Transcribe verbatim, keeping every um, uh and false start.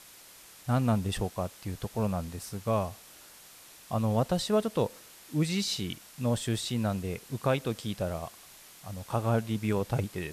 何なんでしょうかっていうところなんですが、あの私はちょっと宇治市の出身なんで、鵜飼と聞いたらあのかがり火を焚いてで